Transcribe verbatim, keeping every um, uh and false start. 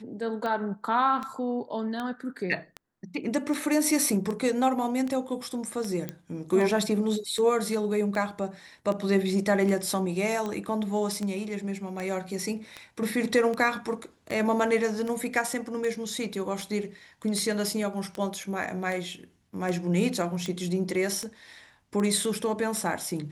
de alugar um carro ou não, é porquê? Sim, da preferência, sim, porque normalmente é o que eu costumo fazer. Eu já estive nos Açores e aluguei um carro para para poder visitar a Ilha de São Miguel e quando vou assim a ilhas, mesmo a Maiorca e assim, prefiro ter um carro porque é uma maneira de não ficar sempre no mesmo sítio. Eu gosto de ir conhecendo assim alguns pontos ma- mais, mais bonitos, alguns sítios de interesse, por isso estou a pensar, sim.